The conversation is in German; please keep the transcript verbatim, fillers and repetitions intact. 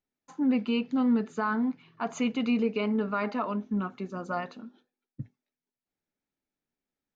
Begegnung mit Zhang erzählt die Legende weiter unten auf dieser Seite.